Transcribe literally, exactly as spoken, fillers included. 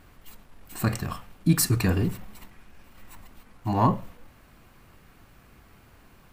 facteur x au carré moins